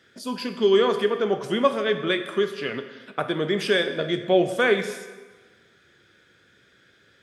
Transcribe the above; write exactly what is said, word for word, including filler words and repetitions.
סוג של קוריוז, כי אם אתם עוקבים אחרי בלייק קריסטיאן, אתם יודעים שנגיד פול פייס